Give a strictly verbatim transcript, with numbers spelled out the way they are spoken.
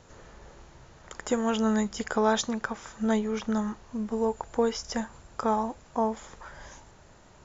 где можно найти калашников на южном блокпосте call of